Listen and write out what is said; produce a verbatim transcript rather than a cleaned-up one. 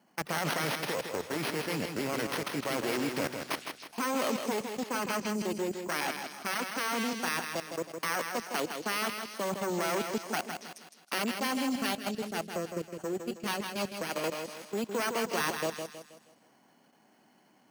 Time support for free shipping and three hundred sixty-five day return. Power of sixty-five thousand degrees squared. High quality fabric without the price tag for heroic equipment. Uncommon high-end substance with cozy tightness levels, sleek level graphics,